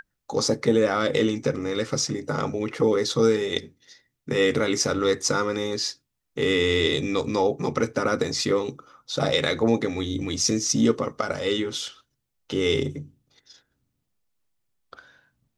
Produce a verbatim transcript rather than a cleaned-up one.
cosas que le daba el internet, le facilitaba mucho eso de, de realizar los exámenes, eh, no, no, no prestar atención. O sea, era como que muy, muy sencillo para, para ellos que